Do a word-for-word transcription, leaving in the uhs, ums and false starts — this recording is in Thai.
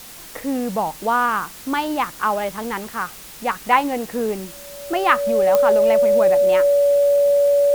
คือบอกว่าไม่อยากเอาอะไรทั้งนั้นค่ะอยากได้เงินคืนไม่อยากอยู่แล้วค่ะโรงแรมห่วยๆแบบเนี้ย